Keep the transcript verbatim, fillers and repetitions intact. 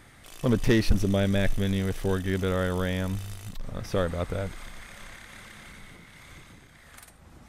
limitations of my Mac Mini with four gigabit RAM. Uh, sorry about that.